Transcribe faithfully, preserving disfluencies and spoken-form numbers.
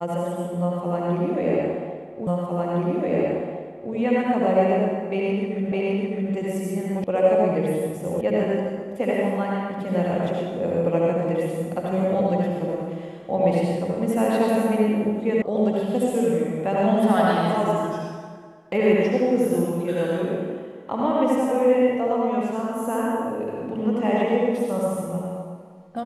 bazen uzundan falan geliyor ya, uzundan falan geliyor ya, uyuyana kadar ya da belirli bir belirli müddet zihnini bırakabilirsiniz. Ya da telefondan bir kenara açıp bırakabilirsiniz. Atıyorum on dakikalık, on beş dakikalık. Mesela şahsen benim uykuya on dakika sürmüyor. Ben on saniye fazla. Evet, çok hızlı uykuya dalıyorum. Ama mesela böyle dalamıyorsan sen bunu tercih edebilirsin aslında.